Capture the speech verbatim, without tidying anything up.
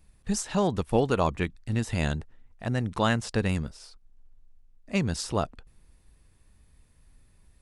Piss held the folded object in his hand and then glanced at Amos. Amos slept.